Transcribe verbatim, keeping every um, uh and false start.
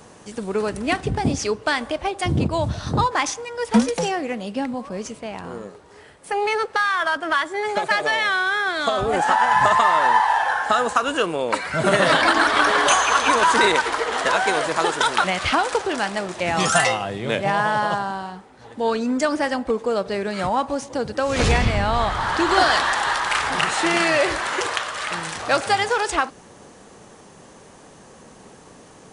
지도 모르거든요. 티파니 씨 오빠한테 팔짱 끼고 어 맛있는 거 사주세요 이런 애교 한번 보여주세요. 네. 승민 오빠 나도 맛있는 거 사줘요. 아, 뭐 사, 아, 사주죠 뭐. 네. 아낌없이 네, 아낌없이 사줬습니다. 네, 다음 커플 만나볼게요. 야, 이거. 네. 야, 뭐 인정사정 볼 것 없다 이런 영화 포스터도 떠올리게 하네요. 두 분 그 멱살을 서로 잡.